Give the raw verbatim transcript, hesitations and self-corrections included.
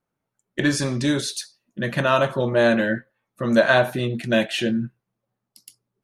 It is induced in a canonical manner from the affine connection.